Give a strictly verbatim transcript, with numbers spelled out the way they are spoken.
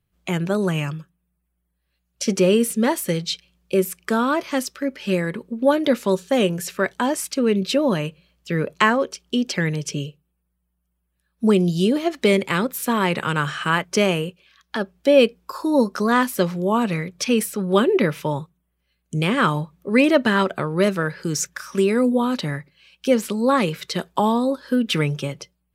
and the Lamb. Today's message is God has prepared wonderful things for us to enjoy throughout eternity. When you have been outside on a hot day, a big, cool glass of water tastes wonderful. Now, read about a river whose clear water gives life to all who drink it.